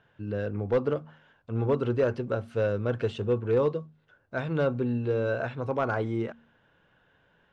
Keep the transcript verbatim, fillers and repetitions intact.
المبادرة المبادرة دي هتبقى في مركز شباب رياضة. احنا بال احنا طبعا عي...